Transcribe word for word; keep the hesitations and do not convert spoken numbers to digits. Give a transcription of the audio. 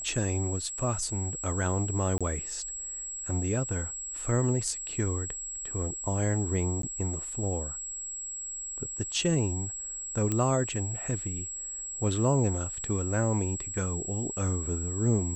chain was fastened around my waist, and the other firmly secured to an iron ring in the floor. But the chain, though large and heavy, was long enough to allow me to go all over the room.